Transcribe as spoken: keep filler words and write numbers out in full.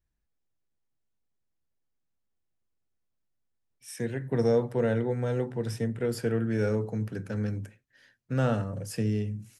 Ser recordado por algo malo por siempre o ser olvidado completamente. No, sí.